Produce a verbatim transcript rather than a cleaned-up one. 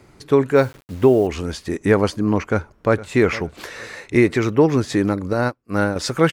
только должности. Я вас немножко потешу. И эти же должности иногда сокращаются.